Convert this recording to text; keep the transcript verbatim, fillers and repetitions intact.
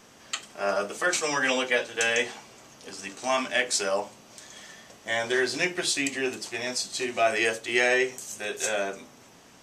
Uh, the first one we're going to look at today is the Plum X L. And there's a new procedure that's been instituted by the F D A that um,